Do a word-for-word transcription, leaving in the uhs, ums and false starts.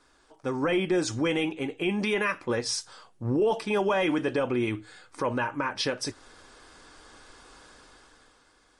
The Raiders winning in Indianapolis, walking away with the W from that matchup.